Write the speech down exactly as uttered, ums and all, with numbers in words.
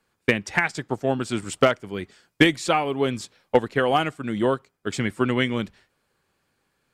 fantastic performances, respectively. Big, solid wins over Carolina for New York, or excuse me, for New England.